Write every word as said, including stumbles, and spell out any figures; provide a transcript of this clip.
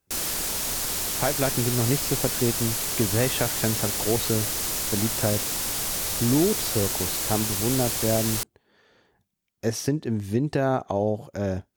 Halbleiten sind noch nicht so vertreten. Gesellschaft hat große Beliebtheit. Flohzirkus kann bewundert werden. Es sind im Winter auch äh,